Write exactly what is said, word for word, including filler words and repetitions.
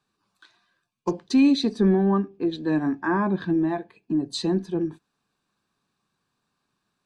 Op tiisdeitemoarn is der in aardige merk yn it sintrum.